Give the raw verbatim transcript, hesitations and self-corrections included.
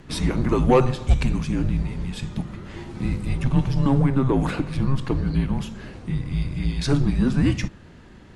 sean graduales y que no sean en, en ese tope. Eh, eh, yo creo que es una buena labor que hicieron los camioneros y eh, eh, esas medidas de hecho.